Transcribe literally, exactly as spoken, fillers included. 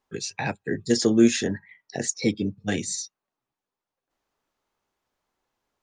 After dissolution has taken place.